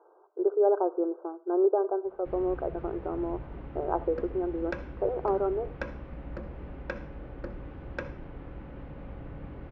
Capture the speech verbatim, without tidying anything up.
بی خیال قضیه میشن. من میبندم حسابامو، قدغن‌هامو از فیسبوک میام بیرون تا این آرامش